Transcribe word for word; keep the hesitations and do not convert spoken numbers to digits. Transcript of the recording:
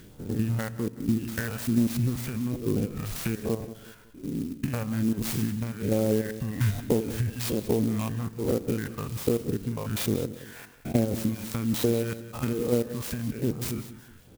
jako já si myslím, že všechno tohle prostě to žádné nemusí být jako politické pomínat takové tedy proti Babišové. A já si myslím, že jako jsem